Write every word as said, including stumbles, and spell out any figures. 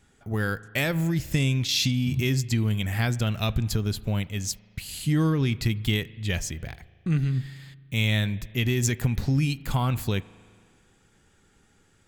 where everything she is doing and has done up until this point is purely to get Jesse back. Mm-hmm. And it is a complete conflict